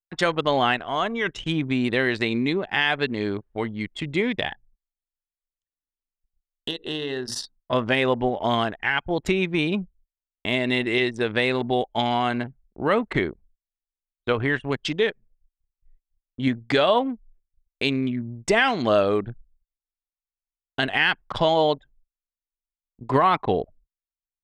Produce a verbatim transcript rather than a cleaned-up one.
over the line on your T V, there is a new avenue for you to do that. It is available on Apple T V and it is available on Roku. So here's what you do. You go and you download an app called Grokkle.